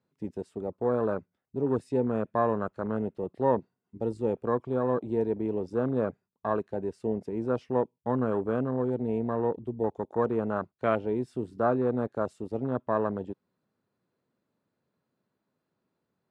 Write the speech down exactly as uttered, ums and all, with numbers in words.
Ptice su ga pojele. Drugo sjeme je palo na kamenito tlo, brzo je proklijalo jer je bilo zemlje, ali kad je sunce izašlo, ono je uvenulo jer nije imalo duboko korijena. Kaže Isus dalje, neka su zrnja pala među